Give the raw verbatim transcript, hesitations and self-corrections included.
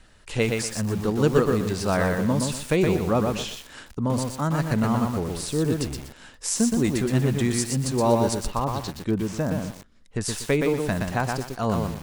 cakes and would deliberately desire the most fatal rubbish, the most uneconomical absurdity, simply to introduce into all this positive good thing his fatal fantastic element